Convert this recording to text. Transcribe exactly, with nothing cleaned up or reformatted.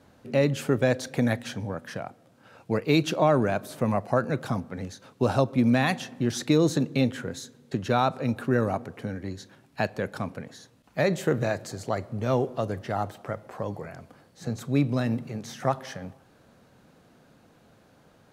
Edge for Vets Connection workshop, where H R reps from our partner companies will help you match your skills and interests to job and career opportunities at their companies. Edge for Vets is like no other jobs prep program, since we blend instruction